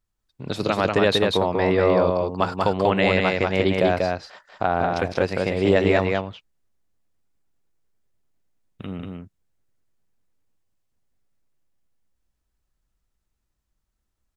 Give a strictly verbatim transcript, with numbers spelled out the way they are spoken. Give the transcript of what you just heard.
Las otras Las otras materias son materias son como como medio medio como como más más comunes, más comunes, más genéricas genéricas al al resto de las resto de las ingenierías, ingenierías, digamos. digamos. Mm. Mm.